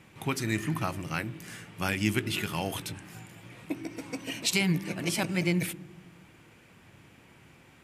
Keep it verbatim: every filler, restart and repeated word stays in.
kurz in den Flughafen rein, weil hier wird nicht geraucht. Stimmt. Und ich habe mir den